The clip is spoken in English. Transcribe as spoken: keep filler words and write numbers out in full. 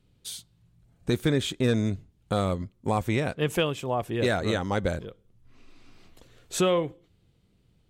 They finish in um, Lafayette. They finish in Lafayette. Yeah, right. yeah, my bad. Yep. So